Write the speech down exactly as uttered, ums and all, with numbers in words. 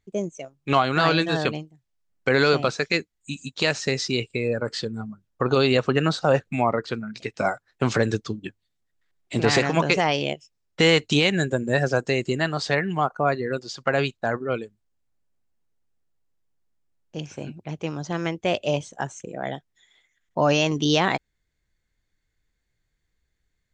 Intención. No hay una No hay doble una intención. doble intención. Pero lo que Sí. pasa es que, ¿y, y qué haces si es que reacciona mal? Porque hoy día pues ya no sabes cómo va a reaccionar el que está enfrente tuyo. Entonces Claro, como entonces que ahí es. te detiene, ¿entendés? O sea, te detiene a no ser más caballero, entonces para evitar problemas. Y sí, lastimosamente es así, ¿verdad? Hoy en día